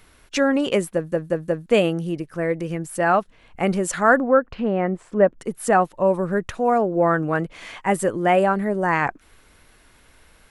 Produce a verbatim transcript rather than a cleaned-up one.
Journey is the, the, the, the thing, he declared to himself, and his hard-worked hand slipped itself over her toil-worn one as it lay on her lap.